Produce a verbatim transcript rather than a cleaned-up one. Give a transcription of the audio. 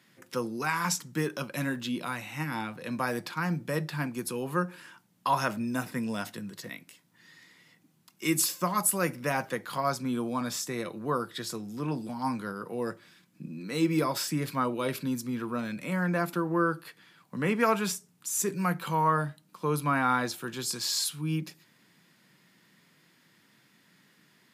the last bit of energy I have, and by the time bedtime gets over, I'll have nothing left in the tank. It's thoughts like that that cause me to want to stay at work just a little longer, or maybe I'll see if my wife needs me to run an errand after work, or maybe I'll just sit in my car, close my eyes for just a sweet